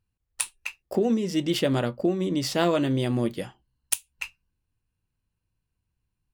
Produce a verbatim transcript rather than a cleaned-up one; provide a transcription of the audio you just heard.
Kumi zidisha mara kumi ni sawa na mia moja.